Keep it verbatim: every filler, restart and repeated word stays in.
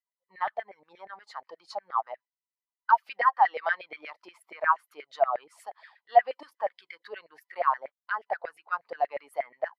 nata nel millenovecentodiciannove. Affidata alle mani degli artisti Rusty e Joyce, la vetusta architettura industriale, alta quasi quanto la Garisenda,